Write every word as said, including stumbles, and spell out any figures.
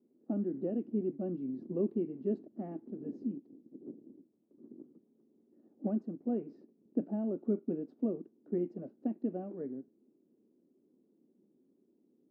under dedicated bungees located just aft of the seat. Once in place, the paddle equipped with its float creates an effective outrigger.